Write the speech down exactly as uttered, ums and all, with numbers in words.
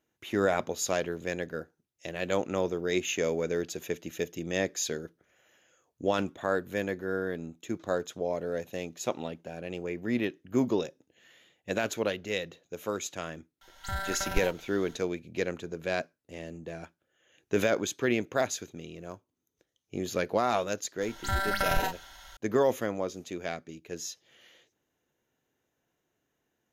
pure apple cider vinegar. And I don't know the ratio, whether it's a fifty fifty mix or one part vinegar and two parts water, I think. Something like that. Anyway, read it, Google it. And that's what I did the first time, just to get him through until we could get him to the vet. And uh, the vet was pretty impressed with me, you know. He was like, wow, that's great that you did that. The girlfriend wasn't too happy because